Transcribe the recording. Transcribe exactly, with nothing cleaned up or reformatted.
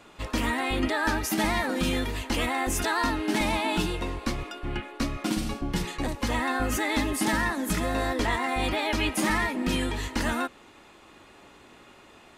Kind of spell you cast on me. A thousand suns collide every time you come.